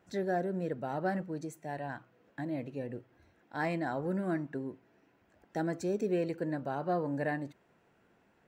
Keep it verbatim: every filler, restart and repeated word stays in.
Master గారు, మీరు బాబాను పూజిస్తారా అని అడిగాడు. ఆయన అవును అంటూ తమ చేతి వేలికున్న బాబా ఉంగరాన్ని